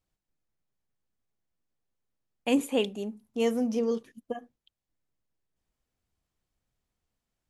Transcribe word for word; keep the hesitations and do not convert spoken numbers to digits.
En sevdiğim yazın cıvıltısı.